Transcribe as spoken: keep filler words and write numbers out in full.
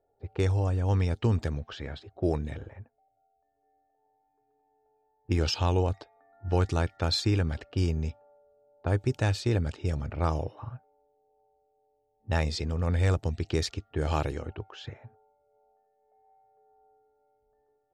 ja kehoa ja omia tuntemuksiasi kuunnellen. Jos haluat, voit laittaa silmät kiinni tai pitää silmät hieman raollaan. Näin sinun on helpompi keskittyä harjoitukseen.